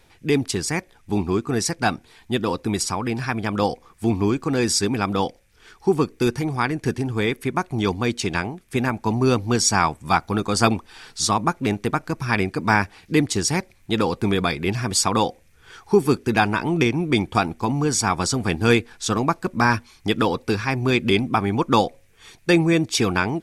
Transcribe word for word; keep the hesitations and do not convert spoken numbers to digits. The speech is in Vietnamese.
Đêm trời rét, vùng núi có nơi rét đậm, nhiệt độ từ mười sáu đến hai mươi lăm độ, vùng núi có nơi dưới mười lăm độ. Khu vực từ Thanh Hóa đến Thừa Thiên Huế, phía Bắc nhiều mây trời nắng, phía Nam có mưa, mưa rào và có nơi có dông. Gió Bắc đến Tây Bắc cấp hai đến cấp ba, đêm trời rét, nhiệt độ từ mười bảy đến hai mươi sáu độ. Khu vực từ Đà Nẵng đến Bình Thuận có mưa rào và dông vài nơi, gió Đông Bắc cấp ba, nhiệt độ từ hai mươi đến ba mươi mốt độ. Tây Nguyên chiều nắng,